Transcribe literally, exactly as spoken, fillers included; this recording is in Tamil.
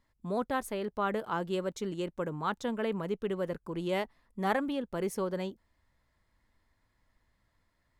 மோட்டார் செயல்பாடு ஆகியவற்றில் ஏற்படும் மாற்றங்களை மதிப்பிடுவதற்குரிய நரம்பியல் பரிசோதனை.